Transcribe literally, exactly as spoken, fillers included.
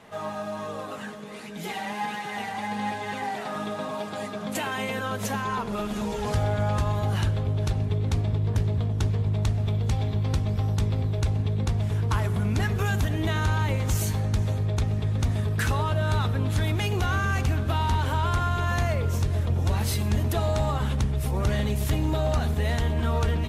Dying on top of the world, I remember the nights caught up and dreaming my goodbyes, watching the door for anything more than an ordinary